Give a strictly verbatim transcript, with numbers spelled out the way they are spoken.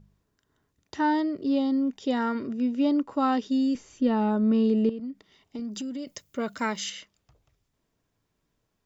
Tan Ean Kiam Vivien Quahe Seah Mei Lin and Judith Prakash